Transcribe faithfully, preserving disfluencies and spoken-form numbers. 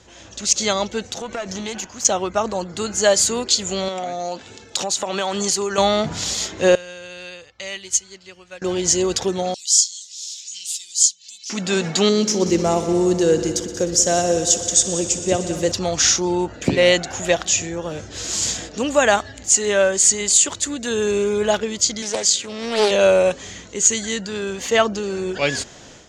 Tout ce qui est un peu trop abîmé, du coup, ça repart dans d'autres assos qui vont en transformer en isolant. Euh, elles, essayer de les revaloriser autrement aussi. On fait aussi beaucoup de dons pour des maraudes, des trucs comme ça, euh, surtout ce qu'on récupère de vêtements chauds, plaids, couvertures. Euh. Donc voilà, c'est, euh, c'est surtout de la réutilisation et euh, essayer de faire de... Ouais.